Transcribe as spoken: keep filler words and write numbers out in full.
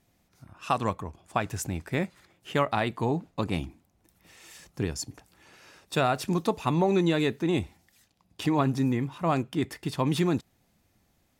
하드락 그룹 화이트 스네이크의 Here I Go Again 들으셨습니다. 자, 아침부터 밥 먹는 이야기 했더니 김완진님 하루 한 끼, 특히 점심은